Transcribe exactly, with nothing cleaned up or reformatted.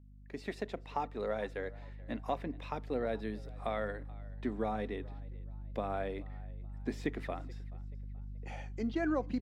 Because you're such a popularizer, and often popularizers are derided by the sycophants. In general,